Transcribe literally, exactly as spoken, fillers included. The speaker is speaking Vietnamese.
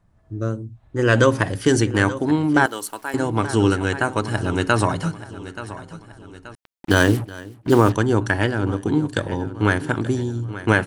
Vâng, nên là đâu phải phiên dịch nào cũng ba đầu sáu tay đâu, mặc dù là người ta có thể là người ta giỏi thật. Đấy, nhưng mà có nhiều cái là nó cũng kiểu ngoài phạm vi, ngoài